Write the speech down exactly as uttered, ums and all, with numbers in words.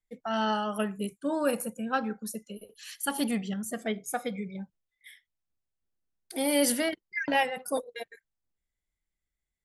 j'ai pas relevé tôt, et cetera. Du coup, c'était, ça fait du bien, ça fait, ça fait du bien. Et je vais aller à la